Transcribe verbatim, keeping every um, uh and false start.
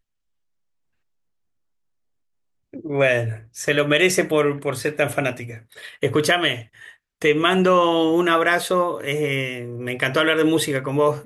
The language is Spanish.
Bueno, se lo merece por, por ser tan fanática. Escúchame, te mando un abrazo. Eh, me encantó hablar de música con vos